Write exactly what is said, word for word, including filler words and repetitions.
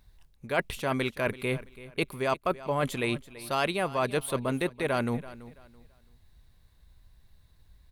ਗੱਠ ਸ਼ਾਮਿਲ ਕਰਕੇ ਇੱਕ ਵਿਆਪਕ ਪਹੁੰਚ ਲਈ ਸਾਰੀਆਂ ਵਾਜਬ ਸਬੰਧਿਤ ਧਿਰਾਂ ਨੂੰ